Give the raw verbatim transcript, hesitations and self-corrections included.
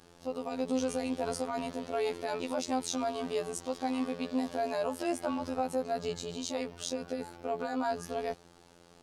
pod uwagę duże zainteresowanie tym projektem i właśnie otrzymaniem wiedzy, spotkaniem wybitnych trenerów. To jest ta motywacja dla dzieci. Dzisiaj przy tych problemach zdrowia